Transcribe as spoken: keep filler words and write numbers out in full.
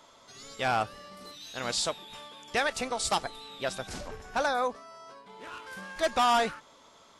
Yeah. Anyway, so... Damn it, Tingle, stop it! Yes, the... Hello! Goodbye!